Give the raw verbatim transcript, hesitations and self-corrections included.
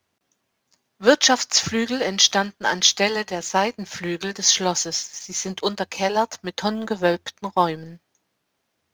Wirtschaftsflügel entstanden anstelle der Seitenflügel des Schlosses, sie sind unterkellert mit tonnengewölbten Räumen.